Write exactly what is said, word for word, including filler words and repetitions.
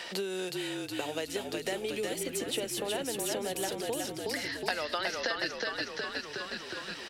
de, de, de bah on va dire, de, d'améliorer cette situation-là, même si on a de l'arthrose? Alors, dans les stades,